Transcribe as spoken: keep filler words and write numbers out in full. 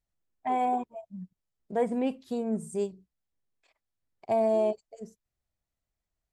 É, dois mil e quinze. É,